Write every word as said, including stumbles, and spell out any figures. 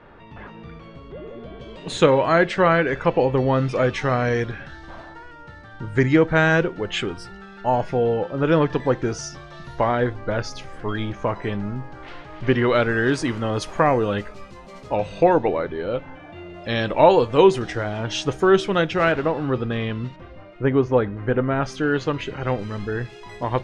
So I tried a couple other ones. I tried VideoPad, which was awful, and then I looked up like this five best free fucking video editors, even though it's probably like a horrible idea, and all of those were trash. The first one I tried, I don't remember the name. I think it was like Vidamaster or some shit. I don't remember. I'll have